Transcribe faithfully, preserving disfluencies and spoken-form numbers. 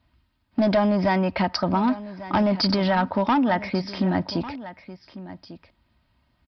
Mais dans les années quatre-vingts, on était déjà au courant de la crise climatique.